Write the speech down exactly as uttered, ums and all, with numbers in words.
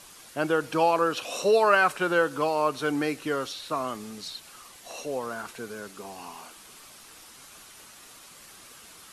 and their daughters whore after their gods, and make your sons whore after their gods.